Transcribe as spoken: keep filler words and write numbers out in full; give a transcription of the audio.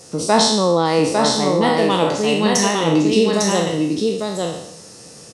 professional life. Professional I met life, them on a plane one time and we became friends on, and we became friends on